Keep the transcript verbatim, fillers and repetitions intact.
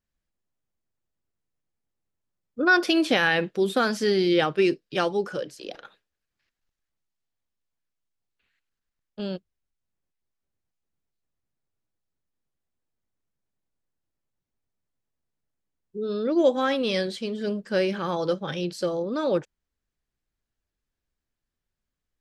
那听起来不算是遥不遥不可及啊。嗯，嗯，如果花一年的青春可以好好的环一周，那我